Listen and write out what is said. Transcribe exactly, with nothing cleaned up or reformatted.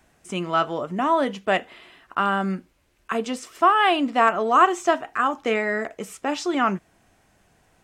level of knowledge, but um, I just find that a lot of stuff out there, especially on